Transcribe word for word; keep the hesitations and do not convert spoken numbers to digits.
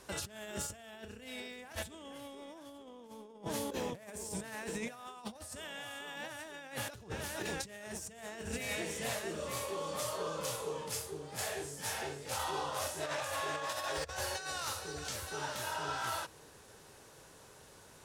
چه سری تو اسمت یا حسین چه سری اسمت یا حسین